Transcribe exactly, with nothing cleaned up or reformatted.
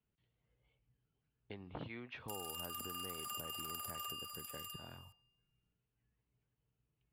An huge hole has been made by the impact of the projectile.